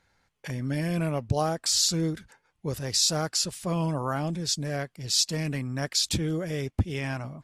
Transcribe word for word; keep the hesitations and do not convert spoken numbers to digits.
A man in a black suit with a saxophone around his neck is standing next to a piano.